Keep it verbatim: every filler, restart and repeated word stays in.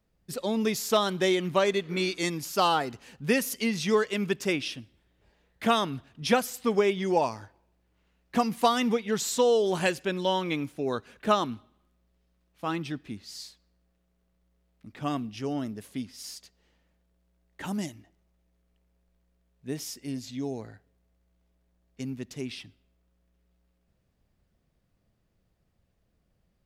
His only Son, they invited me inside. This is your invitation. Come just the way you are. Come find what your soul has been longing for. Come, find your peace. And come join the feast. Come in. This is your invitation.